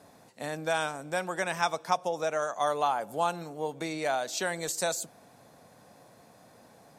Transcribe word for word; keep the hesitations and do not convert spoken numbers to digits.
And uh, then we're going to have a couple that are, are live. One will be uh, sharing his testimony.